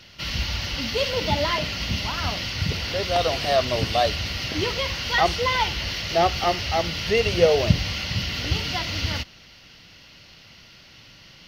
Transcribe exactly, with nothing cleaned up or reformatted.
Give me the light. Wow. Baby, I don't have no light. You get flashlight. No, I'm, I'm, I'm videoing.